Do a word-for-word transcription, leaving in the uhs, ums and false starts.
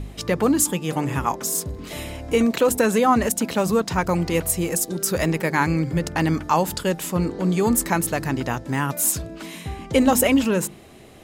der Bundesregierung heraus. In Klosterseeon ist die Klausurtagung der C S U zu Ende gegangen mit einem Auftritt von Unionskanzlerkandidat Merz. In Los Angeles